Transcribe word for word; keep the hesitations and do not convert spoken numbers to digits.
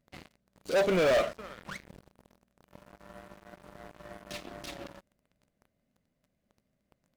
Let's open it up.